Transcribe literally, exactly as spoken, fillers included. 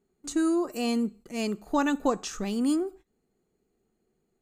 to in, in quote unquote training,